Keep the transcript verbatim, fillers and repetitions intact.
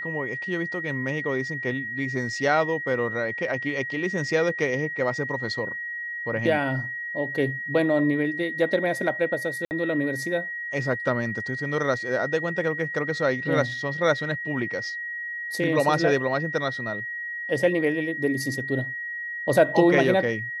como, es que yo he visto que en México dicen que es licenciado, pero es que aquí, aquí el licenciado es que es el que va a ser profesor, por ejemplo. Ya, ok. Bueno, a nivel de, ya terminaste la prepa, estás estudiando en la universidad. Exactamente, estoy haciendo relaciones, haz de cuenta, creo que, creo que eso hay, yeah. son relaciones públicas, sí, diplomacia, es la, diplomacia internacional. Es el nivel de, de licenciatura. O sea, tú okay, imagínate, okay.